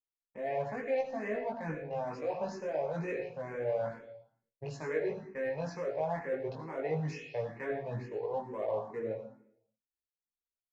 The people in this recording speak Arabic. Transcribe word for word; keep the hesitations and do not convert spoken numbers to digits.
آه، فاكر إنت أيام ما كان صلاح لسه بادئ في لسه بادئ، كان الناس وقتها كانت بتقول عليه مش هيكمل في أوروبا أو كده.